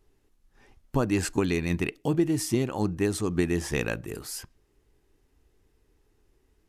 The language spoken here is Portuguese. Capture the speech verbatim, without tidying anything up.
pode escolher entre obedecer ou desobedecer a Deus.